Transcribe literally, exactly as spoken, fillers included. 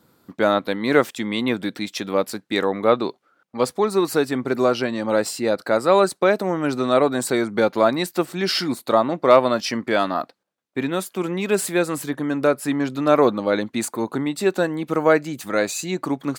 чемпионата мира в Тюмени в две тысячи двадцать первом году. Воспользоваться этим предложением Россия отказалась, поэтому Международный союз биатлонистов лишил страну права на чемпионат. Перенос турнира связан с рекомендацией Международного олимпийского комитета не проводить в России крупных